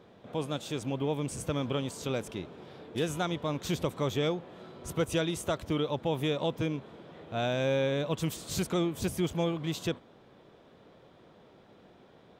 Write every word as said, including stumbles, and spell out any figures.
Poznać się z modułowym systemem broni strzeleckiej. Jest z nami pan Krzysztof Kozieł, specjalista, który opowie o tym, e, o czym wszystko, wszyscy już mogliście